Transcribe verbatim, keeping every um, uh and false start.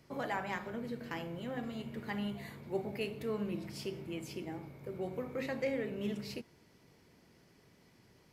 বলে আমি এখনও কিছু খাইনি, আমি একটুখানি গোপুকে একটু মিল্কশেক দিয়েছিলাম। তো গোপুর প্রসাদের ওই মিল্কশেক